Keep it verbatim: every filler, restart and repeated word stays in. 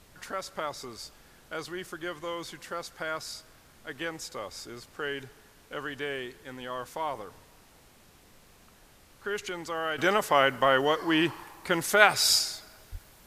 trespasses, as we forgive those who trespass against us, is prayed every day in the Our Father. Christians are identified by what we confess